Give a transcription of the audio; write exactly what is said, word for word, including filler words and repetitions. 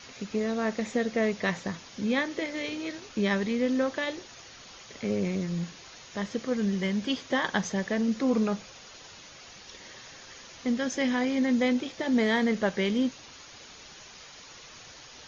que quedaba acá cerca de casa. Y antes de ir y abrir el local, eh, pasé por el dentista a sacar un turno. Entonces ahí en el dentista me dan el papelito